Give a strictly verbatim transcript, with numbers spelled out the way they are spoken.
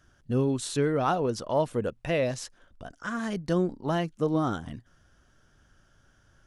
No, sir, I was offered a pass, but I don't like the line.